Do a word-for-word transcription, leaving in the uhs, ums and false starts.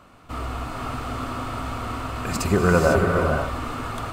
is to get rid of that.